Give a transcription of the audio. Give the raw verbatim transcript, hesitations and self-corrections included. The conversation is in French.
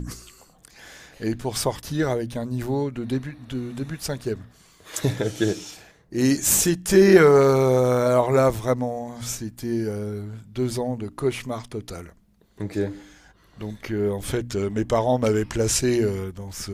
et pour sortir avec un niveau de début de, début de cinquième. Ok. Et c'était, euh, alors là vraiment, c'était euh, deux ans de cauchemar total. Ok. Donc euh, en fait, euh, mes parents m'avaient placé euh, dans ce